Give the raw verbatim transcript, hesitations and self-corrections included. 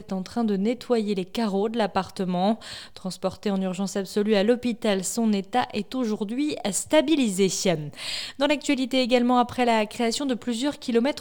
est en train de nettoyer les carreaux de l'appartement. Transporté en urgence absolue à l'hôpital, son état est aujourd'hui stabilisé. Dans l'actualité également, après la création de plusieurs kilomètres